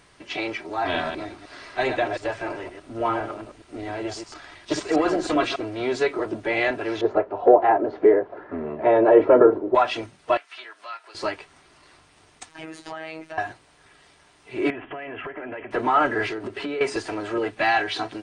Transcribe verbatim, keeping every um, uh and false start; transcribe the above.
change life. Yeah. Like, I think that was definitely one of them. You know, I just, just it wasn't so much the music or the band, but it was just like the whole atmosphere. Mm-hmm. And I just remember watching, like Peter Buck was like, he was playing, uh, he was playing this record, like the monitors or the P A system was really bad or something.